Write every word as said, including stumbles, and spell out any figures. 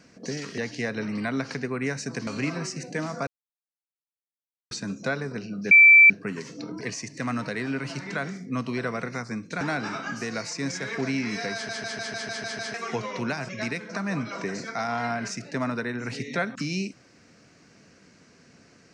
ya que al eliminar las categorías se termina de abrir el sistema para los centrales del, del proyecto. El sistema notarial y registral no tuviera barreras de entrada de la ciencia jurídica y postular directamente al sistema notarial y registral y